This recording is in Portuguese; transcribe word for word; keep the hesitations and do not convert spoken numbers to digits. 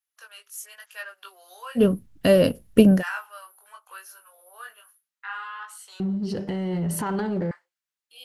Da medicina que era do olho, é, pingava alguma coisa no olho. Ah, sim. Já- É, Sananga.